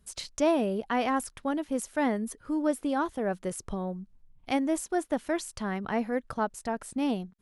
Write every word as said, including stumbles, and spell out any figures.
Today, I asked one of his friends who was the author of this poem, and this was the first time I heard Klopstock's name.